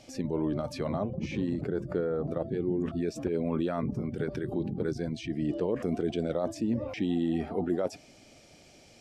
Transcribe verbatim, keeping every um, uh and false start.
simbolului național și cred că drapelul este un liant între trecut, prezent și viitor, între generații și obligații